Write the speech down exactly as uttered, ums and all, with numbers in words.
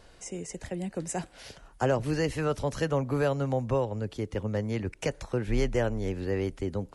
C'est, c'est très bien comme ça. Alors, vous avez fait votre entrée dans le gouvernement Borne qui a été remanié le quatre juillet dernier. Vous avez été donc